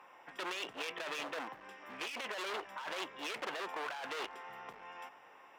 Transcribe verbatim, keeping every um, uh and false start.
மட்டுமே ஏற்ற வேண்டும். வீடுகளில் அதை ஏற்றுதல் கூடாது.